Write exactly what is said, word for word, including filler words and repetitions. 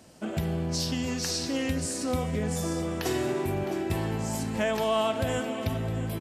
진실 속에서 세월은